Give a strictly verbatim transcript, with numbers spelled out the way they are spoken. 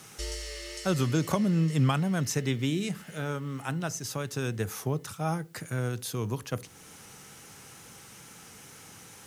Also willkommen in Mannheim am Z D W. Ähm, Anlass ist heute der Vortrag äh, zur Wirtschaft.